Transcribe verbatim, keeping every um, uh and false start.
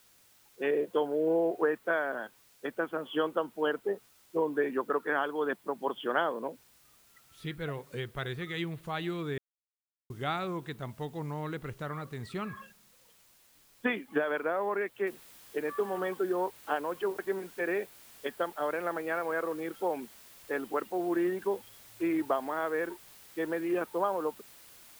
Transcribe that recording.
eh, tomó esta, esta sanción tan fuerte, donde yo creo que es algo desproporcionado, ¿no? Sí, pero eh, parece que hay un fallo de juzgado que tampoco no le prestaron atención. Sí, la verdad, Jorge, es que en estos momentos yo, anoche fue que me enteré, esta, ahora en la mañana me voy a reunir con el cuerpo jurídico y vamos a ver qué medidas tomamos. Lo,